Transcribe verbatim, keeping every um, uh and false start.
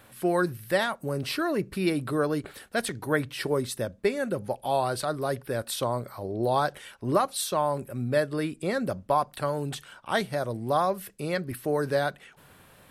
for that one. Shirley P A. Gurley, that's a great choice. That Band of Oz, I like that song a lot. Love Song Medley and the Bop Tones, I Had a Love. And before that,